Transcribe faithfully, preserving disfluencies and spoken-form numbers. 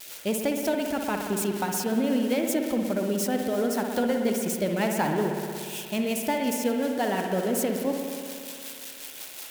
Esta histórica participación evidencia el compromiso de todos los actores del sistema de salud. En esta edición los galardones Elfo